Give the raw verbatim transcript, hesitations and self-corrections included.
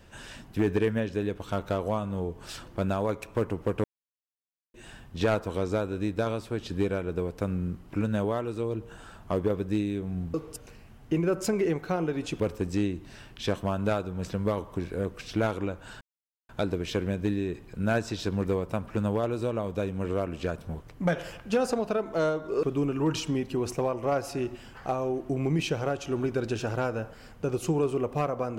دوی درې میاشتې په خاکاغوانو په ناوه کې پټو پټو جات او غذا د دې دغه سوچ دی راله د وطن پلونه والوزول او بیا به دی ان دا څنګه امکان لري چې پرتجي شیخ مانداد او مسلم باغ کوچلاغله هلته به شرمېدلي ناسي چې موږ د وطن پلونه والوزول او دا یې موږ رالو جات مو بله جناب محترم په دونه لوړ شمېر کې وسلوال راسي او عمومي شهرا چې لومړۍ درجه شهرا ده د څو ورځو لپاره باندې